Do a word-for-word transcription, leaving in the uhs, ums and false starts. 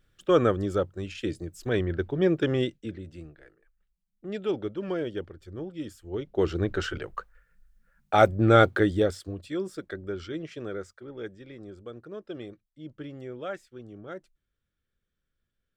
что она внезапно исчезнет с моими документами или деньгами. Недолго думая, я протянул ей свой кожаный кошелек. Однако я смутился, когда женщина раскрыла отделение с банкнотами и принялась вынимать